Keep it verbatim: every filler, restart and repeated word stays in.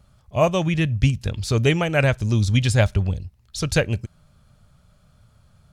although we did beat them. So they might not have to lose. We just have to win. So technically.